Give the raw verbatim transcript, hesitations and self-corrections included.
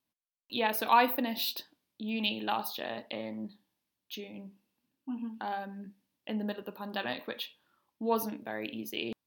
yeah, so I finished uni last year in June, mm-hmm. um, in the middle of the pandemic, which wasn't very easy.